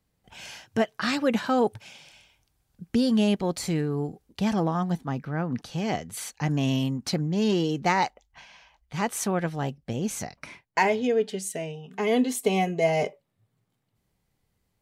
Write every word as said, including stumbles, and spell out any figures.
But I would hope being able to get along with my grown kids. I mean, to me, that that's sort of like basic. I hear what you're saying. I understand that